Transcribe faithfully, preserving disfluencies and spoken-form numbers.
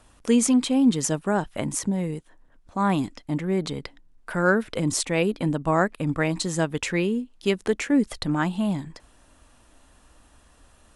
pleasing changes of rough and smooth, pliant and rigid, curved and straight in the bark and branches of a tree, give the truth to my hand.